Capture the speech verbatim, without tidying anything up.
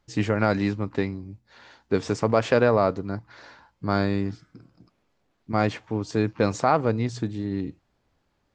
Esse jornalismo tem. Deve ser só bacharelado, né? Mas, mas, tipo, você pensava nisso de